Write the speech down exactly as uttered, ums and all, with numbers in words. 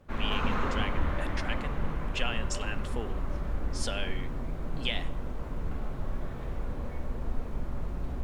being in the Dragon uh, Dragon Giants Land Fall. So, yeah.